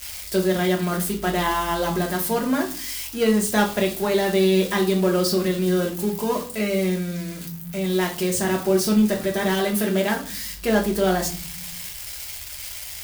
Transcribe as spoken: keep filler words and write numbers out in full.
de Ryan Murphy para la plataforma, y es esta precuela de Alguien voló sobre el nido del cuco, en, en la que Sarah Paulson interpretará a la enfermera que da título a la